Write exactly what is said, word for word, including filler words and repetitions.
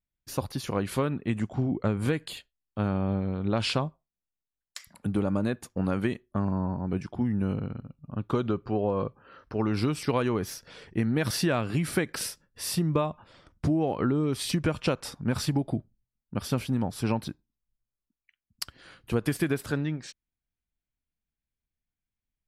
sorti sur iPhone et du coup avec euh, l'achat de la manette, on avait un, bah, du coup une, un code pour, euh, pour le jeu sur iOS. Et merci à Rifex Simba pour le super chat. Merci beaucoup. Merci infiniment, c'est gentil. Tu vas tester Death Stranding